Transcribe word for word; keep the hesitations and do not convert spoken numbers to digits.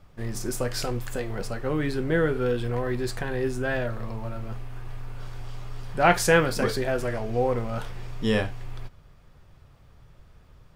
And it's, it's like something where it's like, oh, he's a mirror version, or he just kind of is there, or whatever. Dark Samus actually has like a lore to her. Yeah.